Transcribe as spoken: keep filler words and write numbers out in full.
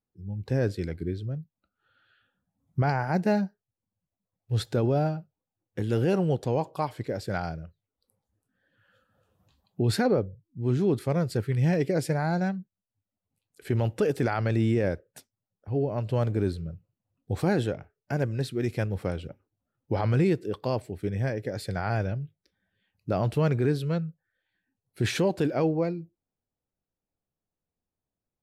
الممتاز إلى جريزمان، ما عدا مستواه الغير متوقع في كأس العالم. وسبب وجود فرنسا في نهائي كأس العالم في منطقة العمليات هو أنطوان جريزمان. مفاجأة، أنا بالنسبة لي كان مفاجأة. وعملية إيقافه في نهائي كأس العالم لأنطوان جريزمان في الشوط الأول